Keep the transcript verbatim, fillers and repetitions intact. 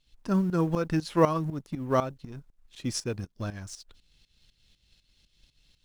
"Don't know what is wrong with you, Radya," she said at last.